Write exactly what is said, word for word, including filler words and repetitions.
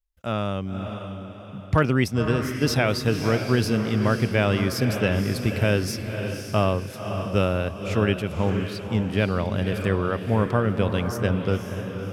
Um, part of the reason that this, this house has ri- risen in market value since then is because of the shortage of homes in general. And if there were more apartment buildings, then the